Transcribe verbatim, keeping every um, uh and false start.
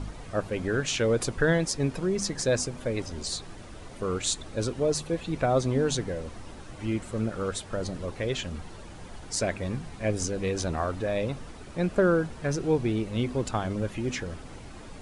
Our figures show its appearance in three successive phases. First, as it was fifty thousand years ago, viewed from the Earth's present location. Second, as it is in our day. And third, as it will be in equal time in the future.